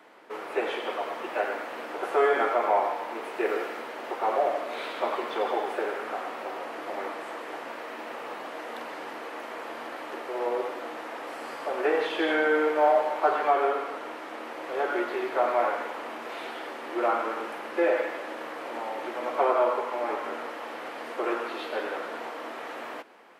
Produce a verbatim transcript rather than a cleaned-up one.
選手とかもいたり、そういう仲間を見つけるとかも、まあ、緊張をほぐせるかなと思います。その練習の始まる約いちじかんまえにグラウンドに行って、自分の体を整えてストレッチしたりだとか、